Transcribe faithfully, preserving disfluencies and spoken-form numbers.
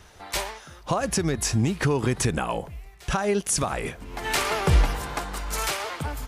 Heute mit Nico Rittenau. Teil zwei.